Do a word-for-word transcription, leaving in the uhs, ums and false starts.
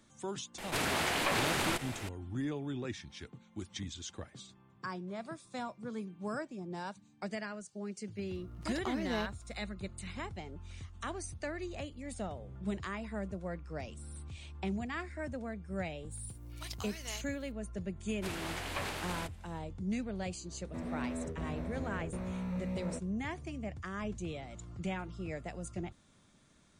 first time I entered into a real relationship with Jesus Christ. I never felt really worthy enough or that I was going to be good enough to ever get to heaven. I was thirty-eight years old when I heard the word grace. And when I heard the word grace, it truly was the beginning of a new relationship with Christ. I realized that there was nothing that I did down here that was going to